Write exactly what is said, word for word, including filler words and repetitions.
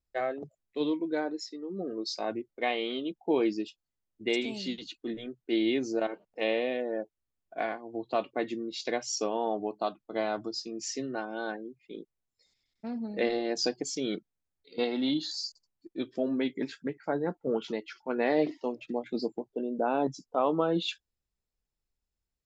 Pra em todo lugar assim no mundo, sabe? Pra N coisas. Desde, Sim. tipo, limpeza até ah, voltado para administração, voltado para você ensinar, enfim. Uhum. É, só que assim, eles vão meio, que- eles meio que fazem a ponte, né? Te conectam, te mostram as oportunidades e tal, mas